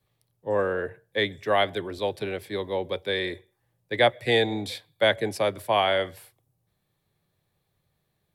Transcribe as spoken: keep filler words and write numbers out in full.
or a drive that resulted in a field goal, but they they got pinned back inside the five.